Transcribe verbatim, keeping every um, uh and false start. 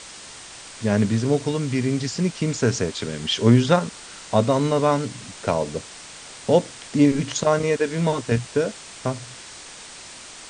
Yani bizim okulun birincisini kimse seçmemiş. O yüzden adamla ben kaldım. Hop diye üç saniyede bir mat etti. Hah,